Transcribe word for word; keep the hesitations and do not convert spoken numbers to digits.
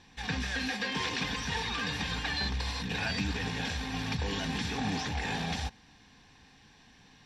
Ràdio Berga, la millor música.